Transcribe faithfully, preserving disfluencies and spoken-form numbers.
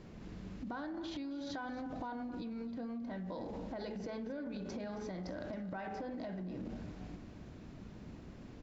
Ban Siew San Kwan Im Tng Temple, Alexandra Retail Center and Brighton Avenue.